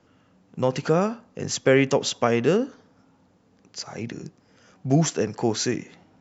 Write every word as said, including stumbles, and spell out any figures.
Nautica and Sperry Top Sider Boost and Kose